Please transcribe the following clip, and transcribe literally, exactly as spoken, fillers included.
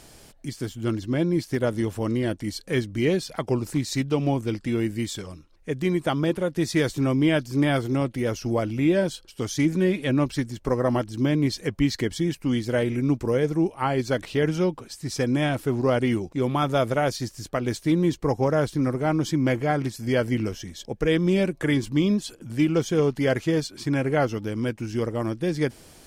Είστε συντονισμένοι στη ραδιοφωνία της ες μπι ες, ακολουθεί σύντομο δελτίο ειδήσεων. Εντείνει τα μέτρα της η αστυνομία της Νέας Νότιας Ουαλίας στο Σίδνεϊ εν ώψη της προγραμματισμένης επίσκεψης του Ισραηλινού Προέδρου Άιζακ Χέρτζοκ στις εννέα Φεβρουαρίου. Η ομάδα δράσης της Παλαιστίνης προχωρά στην οργάνωση μεγάλης διαδήλωσης. Ο Πρέμιερ Κρίς Μίνς δήλωσε ότι οι αρχές συνεργάζονται με τους διοργανωτές για